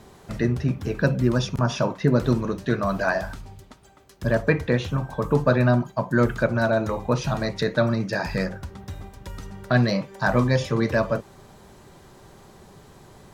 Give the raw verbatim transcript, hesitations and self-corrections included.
નાઇન્ટીનથી એક જ દિવસમાં સૌથી વધુ મૃત્યુ નોંધાયા. રેપિડ ટેસ્ટનું ખોટું પરિણામ અપલોડ કરનારા લોકો સામે ચેતવણી જાહેર. અને આરોગ્ય સુવિધા પર